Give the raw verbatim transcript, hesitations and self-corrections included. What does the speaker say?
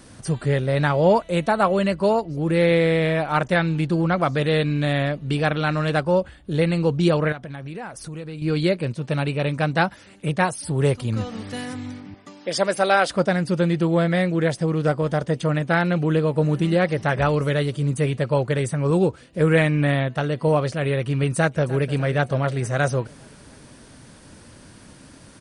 Zuk lehenago, eta dagoeneko gure artean ditugunak, ba, beren e, bigarren lan honetako lehenengo bi aurrerapenak dira, zure begi hoiek entzuten ari garen kanta, eta zurekin. Esan bezala askotan entzuten ditugu hemen gure asteburutako tartetxo honetan bulegoko mutilak eta gaur beraiekin hitz egiteko aukera izango dugu. Euren e, taldeko abeslariarekin behintzat gurekin bai da Tomas Lizarazok.